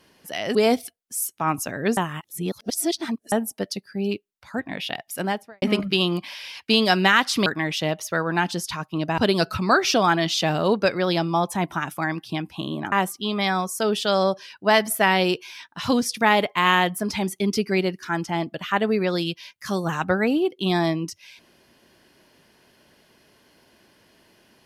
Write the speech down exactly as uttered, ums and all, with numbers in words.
with sponsors that see but to create partnerships. And that's where I think being being a matchmaker partnerships where we're not just talking about putting a commercial on a show, but really a multi-platform campaign, as email, social, website, host read ads, sometimes integrated content. But how do we really collaborate and